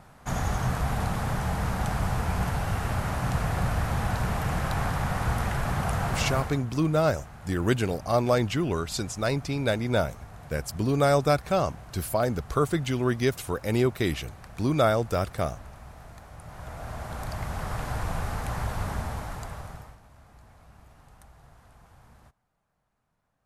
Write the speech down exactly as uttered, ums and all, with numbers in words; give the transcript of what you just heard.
Shopping Blue Nile, the original online jeweler since nineteen ninety-nine. That's Blue Nile dot com to find the perfect jewelry gift for any occasion. Blue Nile dot com.